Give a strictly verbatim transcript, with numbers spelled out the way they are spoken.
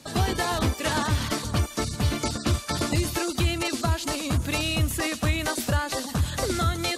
До утра. Ты с другими важные принципы на страже, но не